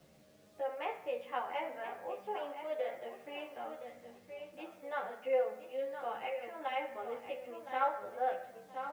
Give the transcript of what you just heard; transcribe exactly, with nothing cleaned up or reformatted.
The message, however, also included the phrase of "This is not a drill used for actual live ballistic missiles alert."